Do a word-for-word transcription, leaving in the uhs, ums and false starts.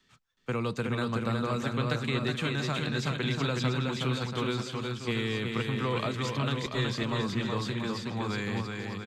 pero lo terminan matando. Haz de cuenta que, de hecho, en esa, en esa película salen muchos actores que, por ejemplo, ¿has visto una que se llama dos mil doce, que es como de